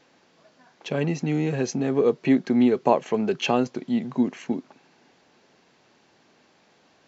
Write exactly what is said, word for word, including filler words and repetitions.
Chinese New Year has never appealed to me apart from the chance to eat good food